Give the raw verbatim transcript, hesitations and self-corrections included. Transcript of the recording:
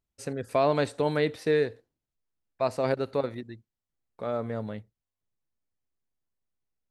Você me fala, mas toma aí pra você passar o resto da tua vida aí com a minha mãe.